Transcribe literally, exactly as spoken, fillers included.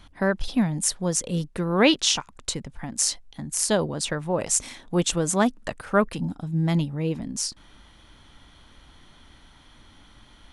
Her appearance was a great shock to the prince, and so was her voice, which was like the croaking of many ravens.